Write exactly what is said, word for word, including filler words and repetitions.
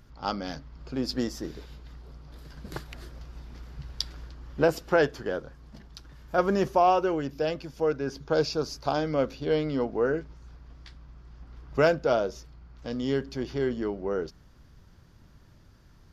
Amen. Please be seated. Let's pray together. Heavenly Father, we thank you for this precious time of hearing your word. Grant us an ear to hear your words.